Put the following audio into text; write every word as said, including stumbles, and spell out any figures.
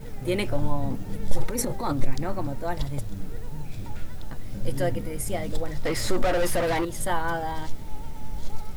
tiene como sus pros y sus contras, ¿no? Como todas las de... esto de que te decía de que bueno, estoy súper desorganizada,